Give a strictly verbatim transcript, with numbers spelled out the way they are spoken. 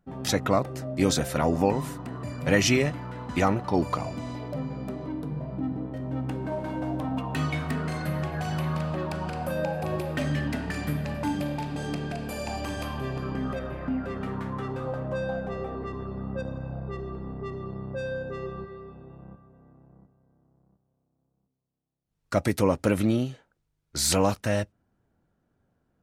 Překlad Josef Rauwolf, režie Jan Koukal. Kapitola první. Zlaté.